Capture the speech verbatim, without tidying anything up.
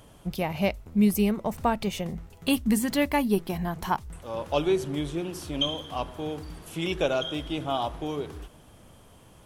किया है museum of partition. एक विजिटर का ये कहना था, ऑलवेज म्यूजियम्स यू नो आपको फील कराते कि हाँ आपको